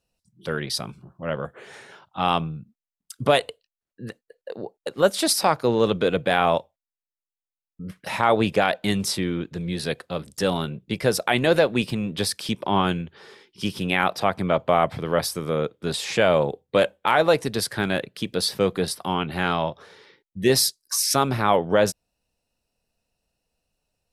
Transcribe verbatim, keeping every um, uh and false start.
thirty some, whatever. Um, but th- let's just talk a little bit about how we got into the music of Dylan, because I know that we can just keep on geeking out talking about Bob for the rest of the this show, but I like to just kind of keep us focused on how this somehow resonates